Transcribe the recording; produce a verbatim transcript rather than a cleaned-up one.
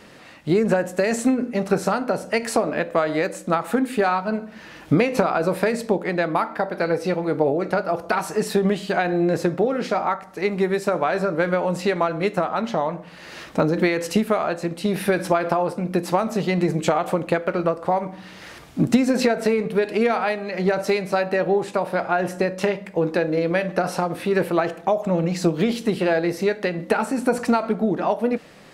Jenseits dessen interessant, dass Exxon etwa jetzt nach fünf Jahren Meta, also Facebook, in der Marktkapitalisierung überholt hat. Auch das ist für mich ein symbolischer Akt in gewisser Weise. Und wenn wir uns hier mal Meta anschauen, dann sind wir jetzt tiefer als im Tief zweitausendzwanzig in diesem Chart von Capital Punkt com. Dieses Jahrzehnt wird eher ein Jahrzehnt sein der Rohstoffe als der Tech-Unternehmen. Das haben viele vielleicht auch noch nicht so richtig realisiert, denn das ist das knappe Gut. Auch wenn die